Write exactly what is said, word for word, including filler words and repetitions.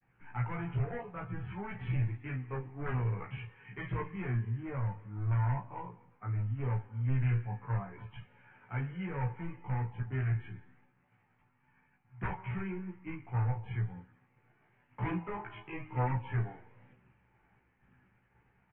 according to all that is written in the Word. It will be a year of love and a year of living for Christ. A year of incorruptibility. Doctrine incorruptible. Conduct incorruptible.